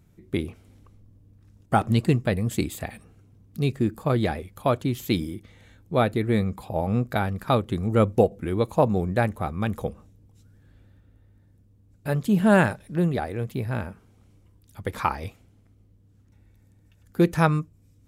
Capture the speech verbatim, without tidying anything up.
ปีปรับนี้ขึ้นไปถึง สี่แสน นี่คือข้อใหญ่ข้อที่สี่ว่าในเรื่องของการเข้าถึงระบบหรือว่าข้อมูลด้านความมั่นคงอันที่ห้าเรื่องใหญ่เรื่องที่ห้าเอาไปขายคือท